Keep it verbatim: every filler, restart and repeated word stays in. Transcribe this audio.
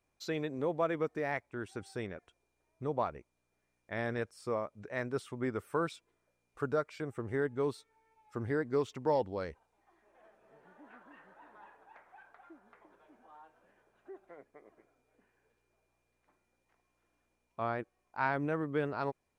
seen it. Nobody but the actors have seen it. Nobody. And it's uh, and this will be the first production from here it goes from here it goes to Broadway. All right. I've never been I don't